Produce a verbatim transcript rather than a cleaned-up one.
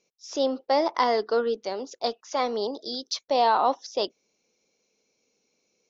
Simple algorithms examine each pair of segments.